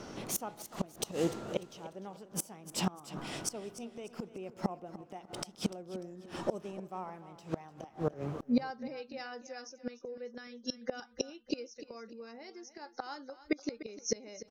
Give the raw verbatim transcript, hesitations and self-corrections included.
subsequent to each other, not at the same time. So we think there could be a problem with that particular room or the environment around that room. याद रहे कि आज रियासत में Covid nineteen का एक case record हुआ है जिसका ताल्लुक पिछले केस से है।